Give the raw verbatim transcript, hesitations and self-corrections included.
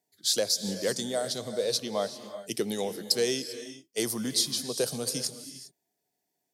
slechts nu dertien jaar zeg maar, bij Esri, maar ik heb nu ongeveer twee evoluties van de technologie